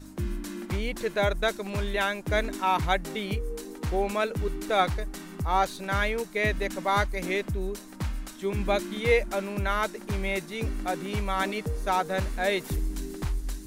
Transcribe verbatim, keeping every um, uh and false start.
पीठ दर्दक मूल्याङ्कन आ हड्डी, कोमल ऊतक आ स्नायुकेँ देखबाक हेतु चुम्बकीय अनुनाद इमेजिंग अधिमानित साधन अछि।